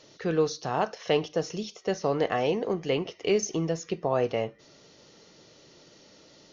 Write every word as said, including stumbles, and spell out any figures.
Kylostat fängt das Licht der Sonne ein und lenkt es in das Gebäude.